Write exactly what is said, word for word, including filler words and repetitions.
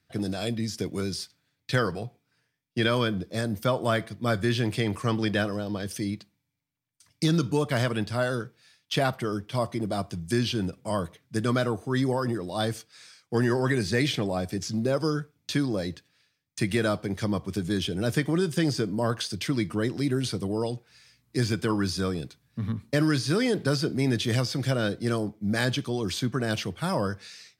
in the nineties that was terrible, you know, and, and felt like my vision came crumbling down around my feet. In the book, I have an entire chapter talking about the vision arc, that no matter where you are in your life or in your organizational life, it's never too late to get up and come up with a vision. And I think one of the things that marks the truly great leaders of the world is that they're resilient. Mm-hmm. And resilient doesn't mean that you have some kind of, you know, magical or supernatural power.